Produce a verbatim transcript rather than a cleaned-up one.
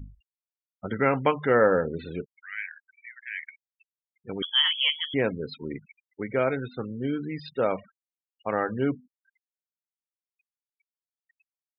Underground Bunker. This is your and we again this week. We got into some newsy stuff on our new